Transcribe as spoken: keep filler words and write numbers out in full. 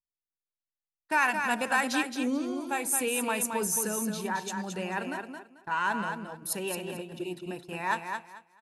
Cara, na verdade, um vai ser uma exposição de arte moderna, tá? Não, não sei ainda bem direito como é que é.